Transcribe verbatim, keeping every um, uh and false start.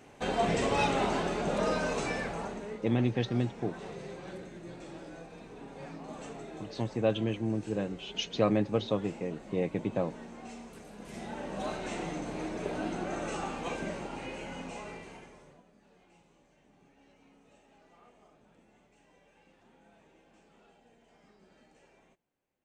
É manifestamente pouco, porque são cidades mesmo muito grandes, especialmente Varsóvia, que é, que é a capital.